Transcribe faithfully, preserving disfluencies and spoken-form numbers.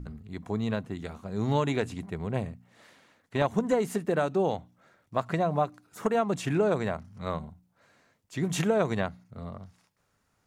이게 본인한테 이게 약간 응어리가 지기 때문에 그냥 혼자 있을 때라도 막 그냥 막 소리 한번 질러요 그냥. 어. 지금 질러요 그냥. 어.